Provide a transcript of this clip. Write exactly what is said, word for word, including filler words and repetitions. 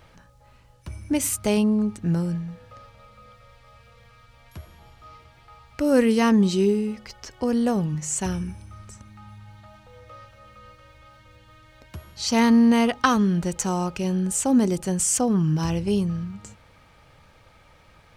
med stängd mun. Börja mjukt och långsamt. Känner andetagen som en liten sommarvind.